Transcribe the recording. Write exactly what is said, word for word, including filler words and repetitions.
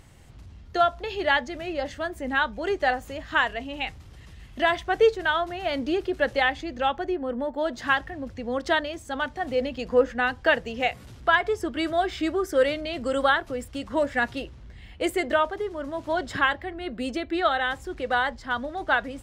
तो अपने ही राज्य में यशवंत सिन्हा बुरी तरह से हार रहे हैं। राष्ट्रपति चुनाव में एनडीए की प्रत्याशी द्रौपदी मुर्मू को झारखंड मुक्ति मोर्चा ने समर्थन देने की घोषणा कर दी है। पार्टी सुप्रीमो शिबू सोरेन ने गुरुवार को इसकी घोषणा की। इससे द्रौपदी मुर्मू को झारखंड में बीजेपी और आजसू के बाद झामुमो का भी